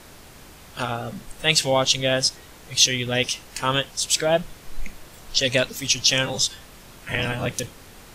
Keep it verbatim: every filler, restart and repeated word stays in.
Um, thanks for watching, guys. Make sure you like, comment, subscribe. Check out the featured channels. And I like to